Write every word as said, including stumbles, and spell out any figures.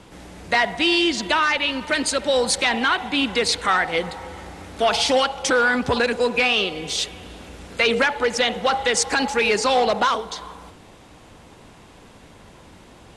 that these guiding principles cannot be discarded for short-term political gains. They represent what this country is all about.